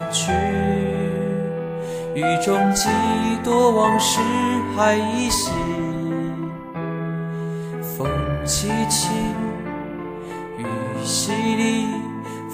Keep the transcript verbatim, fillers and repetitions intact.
去，雨中几多往事还依稀，风凄凄，雨淅沥。